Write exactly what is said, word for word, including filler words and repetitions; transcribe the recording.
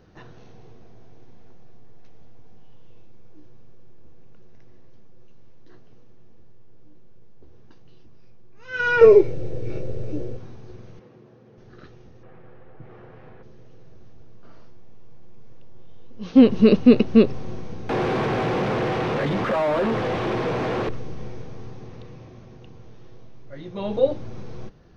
Are you crawling? Are you mobile?